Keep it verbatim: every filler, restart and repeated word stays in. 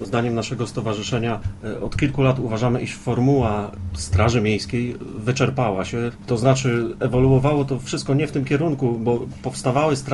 Zdaniem naszego stowarzyszenia od kilku lat uważamy, iż formuła Straży Miejskiej wyczerpała się. To znaczy ewoluowało to wszystko nie w tym kierunku, bo powstawały straże